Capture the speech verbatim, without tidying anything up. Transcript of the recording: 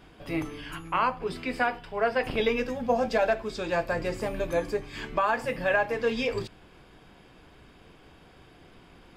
आप उसके साथ थोड़ा सा खेलेंगे तो वो बहुत ज़्यादा खुश हो जाता है। जैसे हम लोग घर से बाहर से घर आते हैं तो ये